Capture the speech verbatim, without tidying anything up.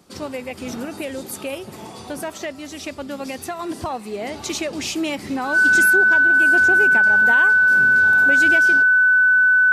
Człowiek w jakiejś grupie ludzkiej to zawsze bierze się pod uwagę, co on powie, czy się uśmiechnął i czy słucha drugiego człowieka, prawda? Bo jeżeli ja się